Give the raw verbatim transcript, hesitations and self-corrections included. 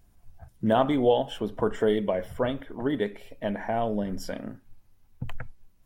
Nobby Walsh was portrayed by Frank Readick and Hal Lansing.